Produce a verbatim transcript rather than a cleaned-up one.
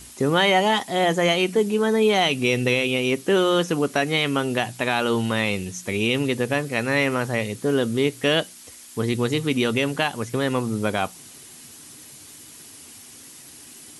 Cuma ya Kak, eh, saya itu gimana ya, genrenya itu sebutannya emang nggak terlalu mainstream gitu kan, karena emang saya itu lebih ke musik-musik video game Kak, meskipun emang beberapa